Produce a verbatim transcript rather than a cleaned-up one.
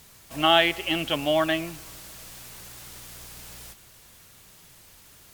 night into morning,